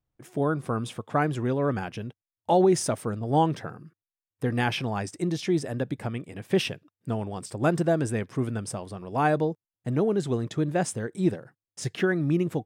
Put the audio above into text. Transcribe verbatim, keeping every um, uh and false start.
foreign firms for crimes real or imagined always suffer in the long term. Their nationalized industries end up becoming inefficient. No one wants to lend to them as they have proven themselves unreliable, and no one is willing to invest there either. Securing meaningful